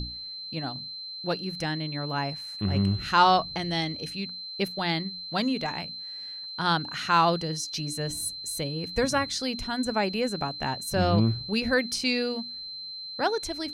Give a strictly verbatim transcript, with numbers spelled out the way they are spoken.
you know, what you've done in your life, mm-hmm. like how, and then if you, if when, when you die, um, how does Jesus save? There's actually tons of ideas about that. So mm-hmm. we heard two relatively